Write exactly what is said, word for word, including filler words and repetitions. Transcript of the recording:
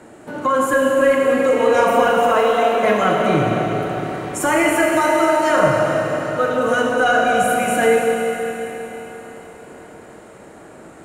Concentrate untuk menghafal filing M R T. Saya sepatutnya perlu hantar isteri saya